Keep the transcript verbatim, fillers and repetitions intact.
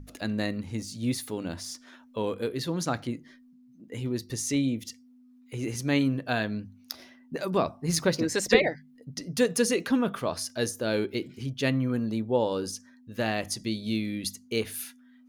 and then his usefulness, or it's almost like he he was perceived. His main, um, well, his question: he was a spare. Do, do, does it come across as though it, he genuinely was there to be used if